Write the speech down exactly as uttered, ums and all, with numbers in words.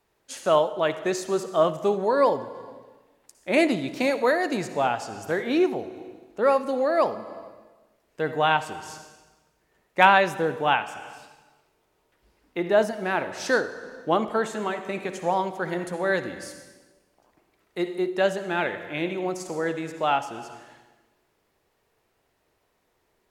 felt like this was of the world. Andy, you can't wear these glasses. They're evil. They're of the world. They're glasses. Guys, they're glasses. It doesn't matter. Sure, one person might think it's wrong for him to wear these. It, it doesn't matter. If Andy wants to wear these glasses,